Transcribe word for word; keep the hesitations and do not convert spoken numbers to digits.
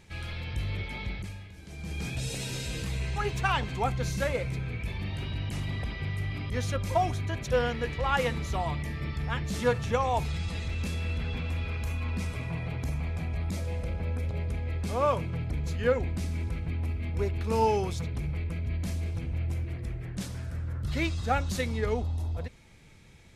How many times do I have to say it? You're supposed to turn the clients on. That's your job. Oh, it's you. We're closed. Keep dancing, you.